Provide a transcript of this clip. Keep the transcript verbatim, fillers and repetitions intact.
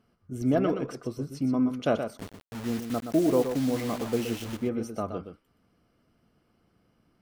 Zmianę ekspozycji mamy w czerwcu, więc na pół roku można obejrzeć dwie wystawy.